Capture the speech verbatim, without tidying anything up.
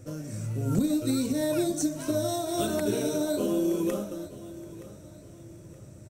We'll be having some fun.